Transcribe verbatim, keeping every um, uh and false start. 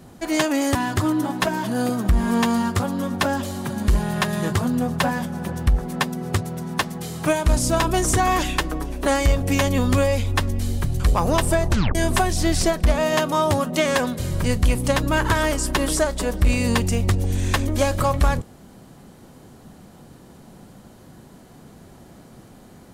Grab some inside, now you pay and you pray. I want fed in fashion, shut them, oh damn. You gifted my eyes with such a beauty. Yeah, come back.